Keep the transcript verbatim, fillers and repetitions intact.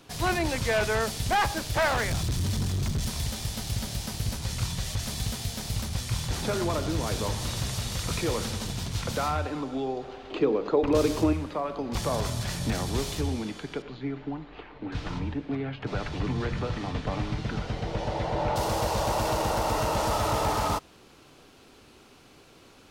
living together, mass hysteria. Tell you what I do like though, a killer, a dyed-in-the-wool killer, cold-blooded, clean, methodical, and solid. Now, a real killer, when he picked up the Z F one, was immediately asked about the little red button on the bottom of the gun.